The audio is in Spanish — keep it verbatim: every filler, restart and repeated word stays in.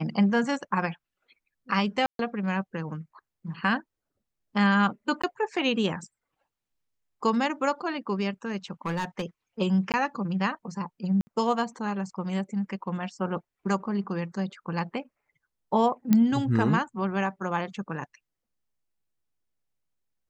Entonces, a ver, ahí te va la primera pregunta. Ajá. Ah, ¿tú qué preferirías? ¿Comer brócoli cubierto de chocolate en cada comida? O sea, en todas, todas las comidas tienes que comer solo brócoli cubierto de chocolate, o nunca Ujú. más volver a probar el chocolate.